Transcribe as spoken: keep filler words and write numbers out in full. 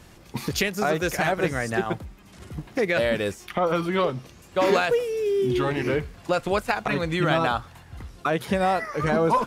The chances I, of this I happening right stupid... now. Here you go. There it is. How, how's it going? Go, Les. Enjoying your day? Les, what's happening I with you cannot, right now? I cannot. Okay, I was